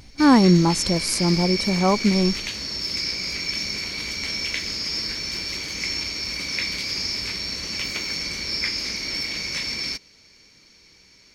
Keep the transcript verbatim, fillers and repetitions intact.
I must have somebody to help me.